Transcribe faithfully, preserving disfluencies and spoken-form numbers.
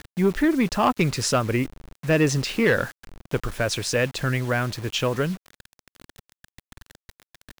You appear to be talking to somebody that isn't here, the professor said, turning round to the children.